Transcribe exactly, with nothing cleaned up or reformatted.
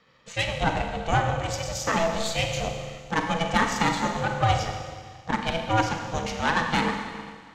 Ser um agricultor não precisa sair do sítio para poder ter acesso a alguma coisa, para que ele possa continuar na terra.